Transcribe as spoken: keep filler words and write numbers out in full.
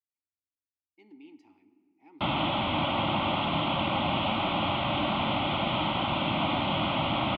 In the meantime, Amazon